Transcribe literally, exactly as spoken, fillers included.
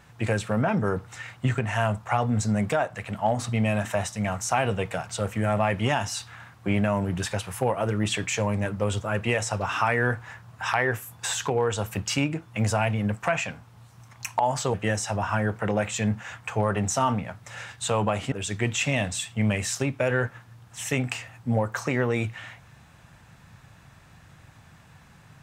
Because remember, you can have problems in the gut that can also be manifesting outside of the gut. So if you have I B S, we know, and we've discussed before, other research showing that those with I B S have a higher, higher scores of fatigue, anxiety, and depression. Also, I B S have a higher predilection toward insomnia. So by here, there's a good chance you may sleep better, think more clearly,